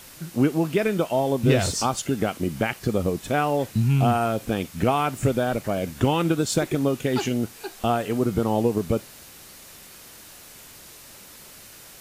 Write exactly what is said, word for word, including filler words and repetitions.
We, we'll get into all of this. Yes. Oscar got me back to the hotel. Mm-hmm. Uh, thank God for that. If I had gone to the second location, uh, it would have been all over. But